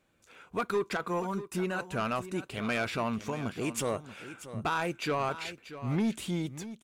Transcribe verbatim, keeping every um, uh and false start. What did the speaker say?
Wacko Jacko und Tina Turner, auf die kennen wir ja schon vom Rätsel. By George, Meat Heat